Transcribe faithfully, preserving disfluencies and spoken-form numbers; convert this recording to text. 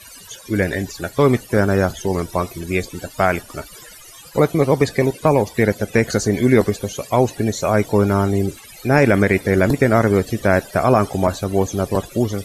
Ylen entisenä toimittajana ja Suomen Pankin viestintäpäällikkönä. Olet myös opiskellut taloustiedettä Texasin yliopistossa Austinissa aikoinaan, niin näillä meriteillä miten arvioit sitä, että Alankomaissa vuosina